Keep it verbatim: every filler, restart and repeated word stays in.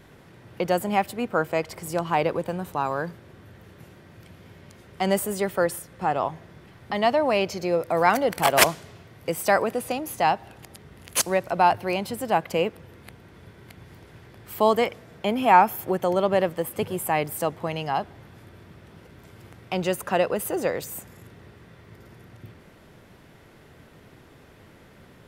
It doesn't have to be perfect because you'll hide it within the flower. And this is your first petal. Another way to do a rounded petal is start with the same step, rip about three inches of duct tape, fold it in half with a little bit of the sticky side still pointing up, and just cut it with scissors.